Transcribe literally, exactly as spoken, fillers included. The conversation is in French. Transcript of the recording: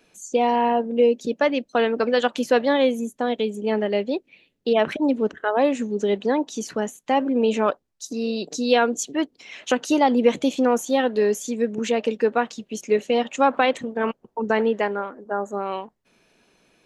fiable, qu'il n'y ait pas des problèmes comme ça, genre qu'il soit bien résistant et résilient dans la vie. Et après, niveau travail, je voudrais bien qu'il soit stable, mais genre qui qui ait un petit peu, genre qui ait la liberté financière de s'il veut bouger à quelque part, qu'il puisse le faire. Tu vois, pas être vraiment condamné dans un, dans un